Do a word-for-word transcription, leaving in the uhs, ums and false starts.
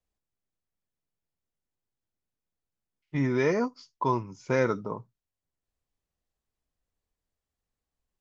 Fideos con cerdo.